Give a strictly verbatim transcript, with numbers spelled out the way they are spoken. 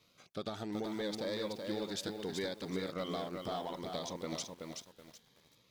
Tätähän mun mielestä ei ollut julkistettu vielä, että Mirrellä on päävalmentajasopimus.